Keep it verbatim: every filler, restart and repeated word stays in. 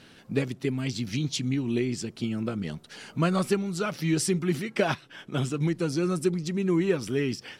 deve ter mais de vinte mil leis aqui em andamento. Mas nós temos um desafio, é simplificar. Nós, muitas vezes nós temos que diminuir as leis,